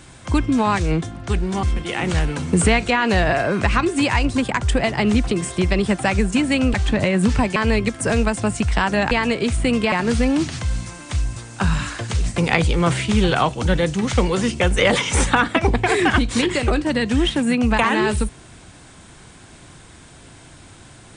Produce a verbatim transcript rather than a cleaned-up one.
Guten Morgen. Guten Morgen für die Einladung. Sehr gerne. Haben Sie eigentlich aktuell ein Lieblingslied? Wenn ich jetzt sage, Sie singen aktuell super gerne, gibt es irgendwas, was Sie gerade gerne, ich singe, gerne singen? Ach, ich singe eigentlich immer viel, auch unter der Dusche, muss ich ganz ehrlich sagen. Wie klingt denn unter der Dusche singen bei ganz einer so